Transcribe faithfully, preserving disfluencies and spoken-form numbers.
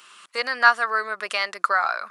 Then another rumour began to grow.